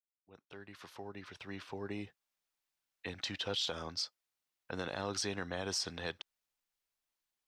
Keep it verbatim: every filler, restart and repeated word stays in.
went thirty for forty for three forty and two touchdowns. And then Alexander Mattison had